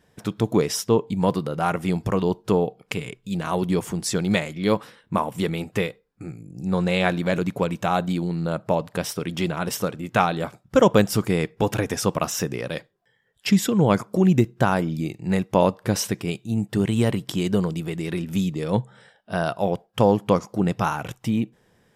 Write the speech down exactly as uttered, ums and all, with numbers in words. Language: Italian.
Tutto questo in modo da darvi un prodotto che in audio funzioni meglio, ma ovviamente mh, non è a livello di qualità di un podcast originale Storia d'Italia, però penso che potrete soprassedere. Ci sono alcuni dettagli nel podcast che in teoria richiedono di vedere il video, uh, ho tolto alcune parti.